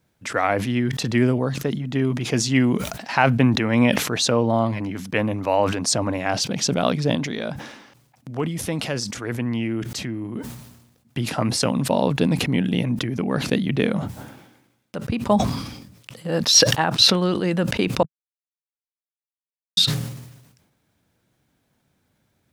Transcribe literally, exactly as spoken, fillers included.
drive you to do the work that you do? Because you have been doing it for so long and you've been involved in so many aspects of Alexandria. What do you think has driven you to become so involved in the community and do the work that you do? The people. It's absolutely the people.